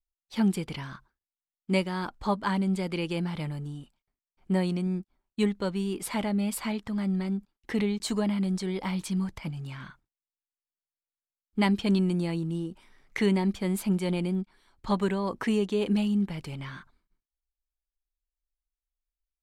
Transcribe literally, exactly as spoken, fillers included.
형제들아, 내가 법 아는 자들에게 말하노니 너희는 율법이 사람의 살 동안만 그를 주관하는 줄 알지 못하느냐. 남편 있는 여인이 그 남편 생전에는 법으로 그에게 매인 바 되나